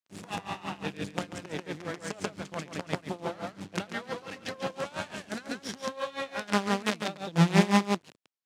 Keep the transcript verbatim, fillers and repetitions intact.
It is Wednesday, February seventh, twenty twenty-four, and I'm your buddy, Joe O'Brien, and I'm Troy, and I'm about the